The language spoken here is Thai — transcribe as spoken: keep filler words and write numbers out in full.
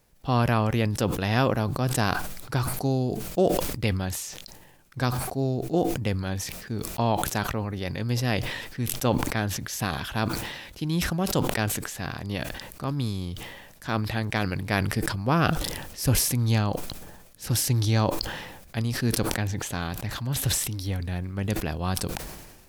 พอเราเรียนจบแล้วเราก็จะ学校を出ます学校を出ますคือออกจากโรงเรียนเอ้ยไม่ใช่คือจบการศึกษาครับทีนี้คำว่าจบการศึกษาเนี่ยก็มีคำทางการเหมือนกันคือคำว่า卒業卒業อันนี้คือจบการศึกษาแต่คำว่า卒業นั้นไม่ได้แปลว่าจบ